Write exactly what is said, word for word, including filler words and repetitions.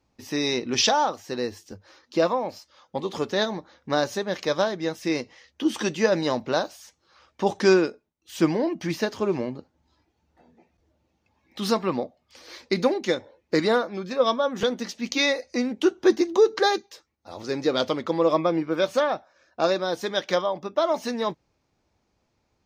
c'est le char céleste qui avance. En d'autres termes, Maaseh Merkava, eh bien, c'est tout ce que Dieu a mis en place pour que ce monde puisse être le monde. Tout simplement. Et donc, eh bien, nous dit le Rambam, je viens de t'expliquer une toute petite gouttelette. Alors vous allez me dire, mais attends, mais comment le Rambam il peut faire ça? Arrête, Maaseh Merkava, on ne peut pas l'enseigner en